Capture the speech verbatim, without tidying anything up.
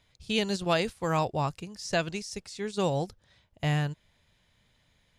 He and his wife were out walking, seventy-six years old, and